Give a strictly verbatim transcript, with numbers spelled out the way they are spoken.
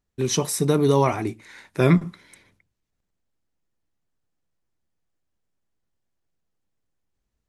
الشخص ده بيدور عليه. فاهم؟